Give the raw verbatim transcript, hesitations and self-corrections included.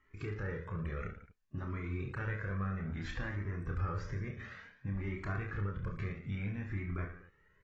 ನಿಕೇತಾ ಎಕ್ಕೊಂಡಿಯವರು. ನಮ್ಮ ಈ ಕಾರ್ಯಕ್ರಮ ನಿಮ್ಗೆ ಇಷ್ಟ ಆಗಿದೆ ಅಂತ ಭಾವಿಸ್ತೀವಿ. ನಿಮಗೆ ಈ ಕಾರ್ಯಕ್ರಮದ ಬಗ್ಗೆ ಏನೇ ಫೀಡ್ಬ್ಯಾಕ್